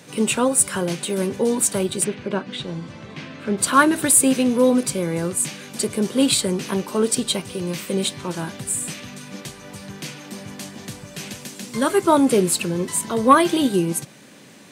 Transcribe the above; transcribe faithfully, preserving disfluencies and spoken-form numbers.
controls colour during all stages of production, from time of receiving raw materials to completion and quality checking of finished products. Lovibond instruments are widely used